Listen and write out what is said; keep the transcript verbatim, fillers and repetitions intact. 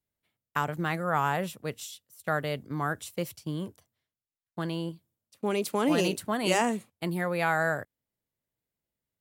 out of my garage, which started March fifteenth, twenty twenty. twenty twenty. Yeah. And here we are